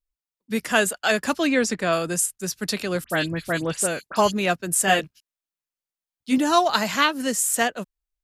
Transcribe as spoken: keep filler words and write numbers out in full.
Because a couple years ago, this this particular friend, my friend Lissa, called me up and said, "You know, I have this set of"